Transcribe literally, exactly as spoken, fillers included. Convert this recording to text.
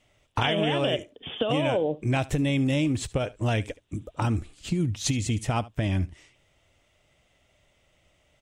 I, I really, it. So, you know, not to name names, but like I'm a huge Z Z Top fan.